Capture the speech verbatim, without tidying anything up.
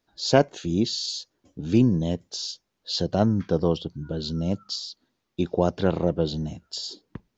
Set fills, vint néts, setanta-dos besnéts i quatre rebesnéts.